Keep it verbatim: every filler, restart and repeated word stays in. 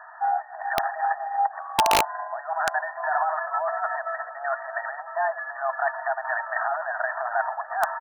Prácticamente despejado del resto de la comunidad.